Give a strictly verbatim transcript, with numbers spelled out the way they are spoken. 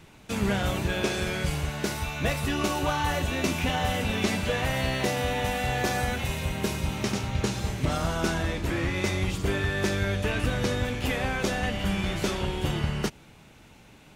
Around her, next to a wise and kindly bear. My beige bear doesn't care that he's old.